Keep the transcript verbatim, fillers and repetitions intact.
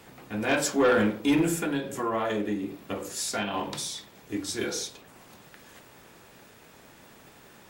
And that's where an infinite variety of sounds exist.